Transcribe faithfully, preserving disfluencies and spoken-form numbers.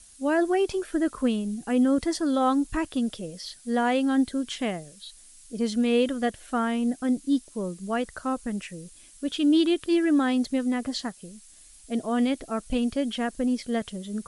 While waiting for the Queen, I notice a long packing case lying on two chairs. It is made of that fine, unequalled white carpentry which immediately reminds me of Nagasaki, and on it are painted Japanese letters in